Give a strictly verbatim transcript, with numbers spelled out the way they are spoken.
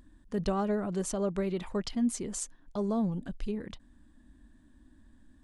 The daughter of the celebrated Hortensius alone appeared.